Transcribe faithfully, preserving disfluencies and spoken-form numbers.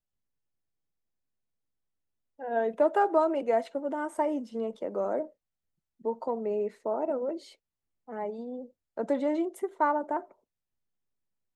Ah, então tá bom, amiga. Acho que eu vou dar uma saidinha aqui agora. Vou comer fora hoje. Aí, outro dia a gente se fala, tá?